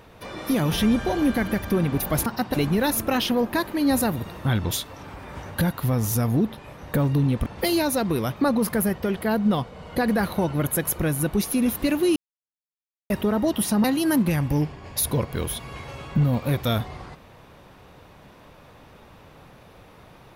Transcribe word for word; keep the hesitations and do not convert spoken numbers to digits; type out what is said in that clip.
Я уж и не помню, когда кто-нибудь в последний раз спрашивал, как меня зовут. Альбус, как вас зовут? Колдунья... Я забыла. Могу сказать только одно. Когда Хогвартс-экспресс запустили впервые, эту работу сама Лина Гэмбл. Скорпиус. Но это...